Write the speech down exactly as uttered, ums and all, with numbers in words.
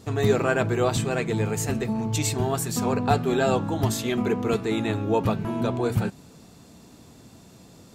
medio rara, pero va a ayudar a que le resaltes muchísimo más el sabor a tu helado. Como siempre, proteína en Wopak nunca puede faltar.